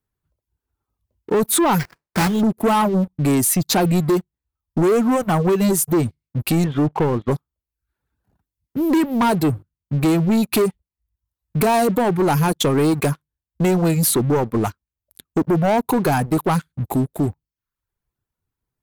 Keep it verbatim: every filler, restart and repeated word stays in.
Otu a ka nnukwu anwụ ga-esi chagide wee ruo na Wenezdee nke izuụka ọzọ. Ndị mmadụ ga-enwe ike gaa ebe ọbụla ha chọrọ ịga n'enweghị nsogbu ọbụla. Okpomọkụ ga-adịkwa nke ukwuu.